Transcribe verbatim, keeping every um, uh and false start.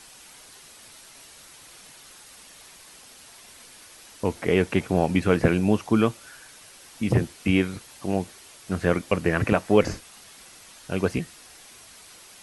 Ok, ok, como visualizar el músculo y sentir como, no sé, ordenar que la fuerza, algo así.